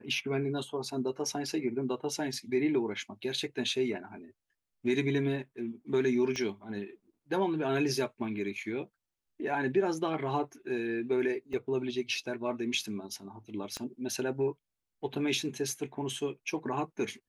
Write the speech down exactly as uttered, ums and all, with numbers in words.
İş güvenliğinden sonra sen data science'a girdin. Data science veriyle uğraşmak gerçekten şey yani hani veri bilimi e, böyle yorucu. Hani devamlı bir analiz yapman gerekiyor. Yani biraz daha rahat e, böyle yapılabilecek işler var demiştim ben sana hatırlarsan. Mesela bu automation tester konusu çok rahattır.